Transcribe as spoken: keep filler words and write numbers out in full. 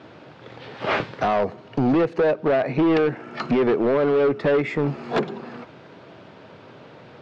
I'll lift up right here, give it one rotation,